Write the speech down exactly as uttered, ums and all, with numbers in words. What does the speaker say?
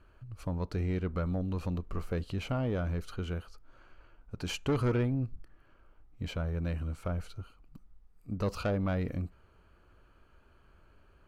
van wat de Heere bij monden van de profeet Jesaja heeft gezegd. Het is te gering, Jesaja negenenvijftig, dat gij mij een